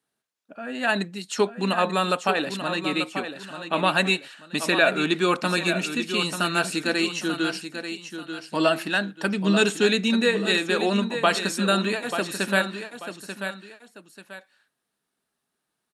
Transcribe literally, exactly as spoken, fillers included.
Eee, yani, di çok Eee, bunu yani, di ablanla çok bunu paylaşmana ablanla gerek yok. paylaşmana Ama, gerek yok. hani, Ama, mesela hani, öyle bir ortama mesela girmiştir öyle bir ki ortama insanlar girmiştir sigara ki insanlar içiyordur sigara içiyordur falan filan. Tabii falan bunları filan. Tabii söylediğinde, bunları eee, ve onu söylediğinde, eee, ve başkasından onu duyarsa bu sefer başkasından duyarsa bu sefer bu sefer